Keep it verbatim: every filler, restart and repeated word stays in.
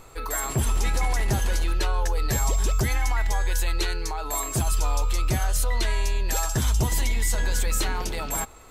ground. We going up and you know it now. Green in my pockets and in my lungs. I'm smoking gasoline. Most of you suckers straight sounding wow.